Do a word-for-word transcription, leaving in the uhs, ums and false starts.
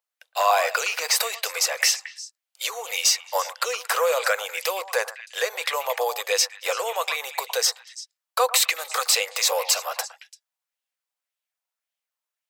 aeg õigeks toitumiseks. Juunis on kõik Royal Canin'i tooted lemmikloomapoodides ja loomakliinikutes kakskümmend protsenti soodsamad.